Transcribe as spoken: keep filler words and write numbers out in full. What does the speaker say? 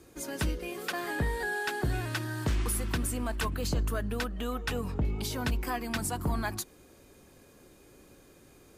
Usiku mzima tuokesha twa du du du. Nishoni kali mwenzako unatu